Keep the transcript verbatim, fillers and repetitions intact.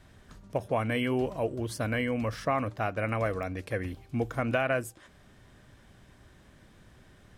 پخوانیو او اوسنیو مشرانو ته درناوی وړاندې کوي. موږ همدارز